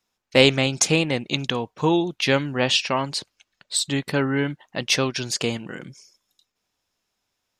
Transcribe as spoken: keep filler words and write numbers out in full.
They maintain an indoor pool, gym, restaurant, snooker room and children's game room.